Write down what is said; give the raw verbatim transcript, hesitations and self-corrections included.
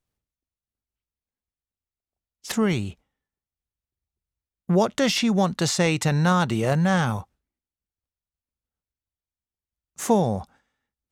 Three. What does she want to say to Nadia now? Four.